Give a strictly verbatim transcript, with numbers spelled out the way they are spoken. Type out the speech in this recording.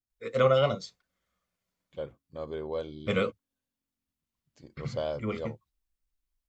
era una ganancia. Claro, no, pero igual, Pero, o sea, igual que, digamos,